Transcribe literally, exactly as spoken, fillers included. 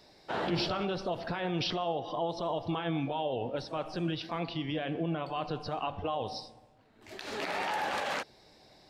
Du standest auf keinem Schlauch, außer auf meinem Wow. Es war ziemlich funky wie ein unerwarteter Applaus.